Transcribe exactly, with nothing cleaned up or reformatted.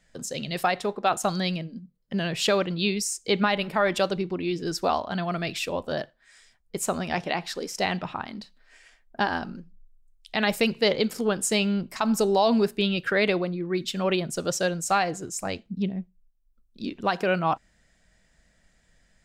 And if I talk about something and, and you know, show it in use, it might encourage other people to use it as well. And I want to make sure that it's something I could actually stand behind. Um, and I think that influencing comes along with being a creator when you reach an audience of a certain size. It's like, you know, you like it or not.